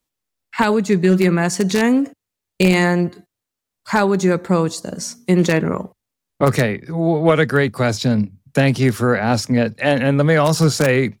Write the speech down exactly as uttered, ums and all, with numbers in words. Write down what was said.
how would you build your messaging, and how would you approach this in general? Okay, what a great question. Thank you for asking it. And, and let me also say,